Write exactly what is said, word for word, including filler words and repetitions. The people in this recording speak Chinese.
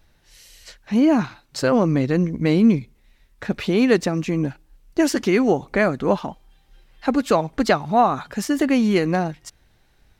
哎呀，这么美的美女，可便宜了将军了。要是给我，该有多好！他不装不讲话，可是这个眼啊，